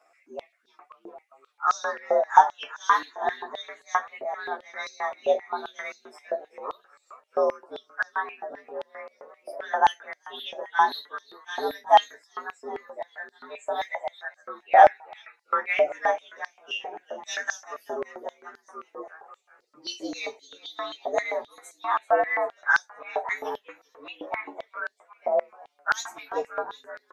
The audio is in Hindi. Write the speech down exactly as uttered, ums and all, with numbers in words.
और आपके हाथ अगर से आपके फोन वगैरह या ईयरफोन वगैरह यूज कर रहे हो तो ठीक करवाने का जो है इसको लगा के रखिए। कानों को कानों में दर्द समस्या हो जाता है तो इस वजह से ऐसा करोगे आप तो रेगुलर ही जाके दर्द आपको शुरू हो जाएगा महसूस होगा। ये चीज रहती है कि भाई अगर बुक्स में आप पढ़ रहे हो तो आप जो है अनलिमिटेड जितने भी टाइम तक पढ़ सकते हो। पाँच घंटे पढ़ोगे तो